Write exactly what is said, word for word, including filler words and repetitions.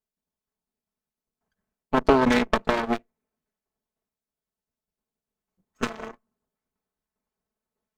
वो तो नहीं पता अभी।